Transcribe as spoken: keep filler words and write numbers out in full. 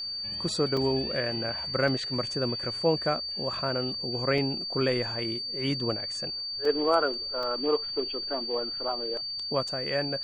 kusoo dhawow barnaamijka martida mikrofoonka waxaanan ugu horeyn ku leeyahay ciid wanaagsan. ciid mubaarak meel kastoo joogtaanba waan salaamaya. waa tahay